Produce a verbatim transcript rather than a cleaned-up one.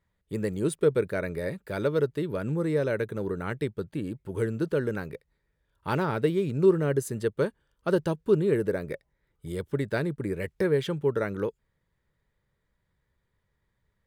இந்த நியூஸ்பேப்பர்காரங்க கலவரத்தை வன்முறையால அடக்குன ஒரு நாட்டைப் பத்தி புகழ்ந்து தள்ளுனாங்க, ஆனா அதையே இன்னொரு நாடு செஞ்சப்ப அத தப்புன்னு எழுதுறாங்க, எப்படித்தான் இப்படி ரெட்ட வேஷம் போடுறாங்களோ!